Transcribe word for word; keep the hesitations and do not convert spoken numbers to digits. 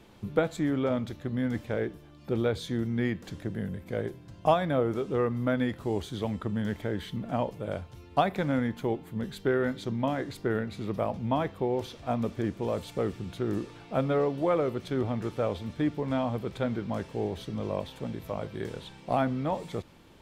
The better you learn to communicate, the less you need to communicate. I know that there are many courses on communication out there. I can only talk from experience, and my experience is about my course and the people I've spoken to. And there are well over two hundred thousand people now have attended my course in the last twenty-five years. I'm not just